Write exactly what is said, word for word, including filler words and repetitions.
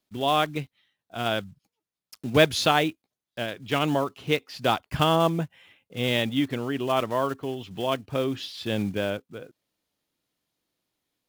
blog uh, website, uh, john mark hicks dot com, and you can read a lot of articles, blog posts, and uh,